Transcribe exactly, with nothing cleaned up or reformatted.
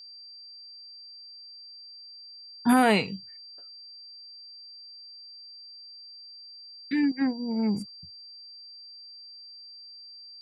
はい。うんうんうんうん。